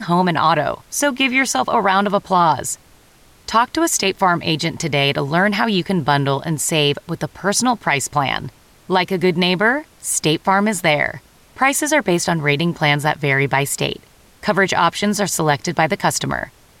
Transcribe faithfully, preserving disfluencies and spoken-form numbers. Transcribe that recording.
home, and auto, so give yourself a round of applause. Talk to a State Farm agent today to learn how you can bundle and save with a personal price plan. Like a good neighbor, State Farm is there. Prices are based on rating plans that vary by state. Coverage options are selected by the customer.